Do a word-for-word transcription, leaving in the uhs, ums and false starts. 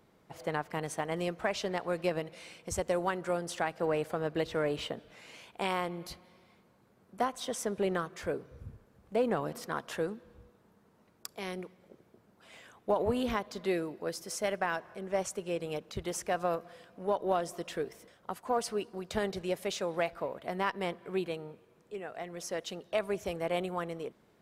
in Afghanistan, and the impression that we're given is that they're one drone strike away from obliteration. And that's just simply not true. They know it's not true. And what we had to do was to set about investigating it to discover what was the truth. Of course, we, we turned to the official record, and that meant reading, you know, and researching everything that anyone in the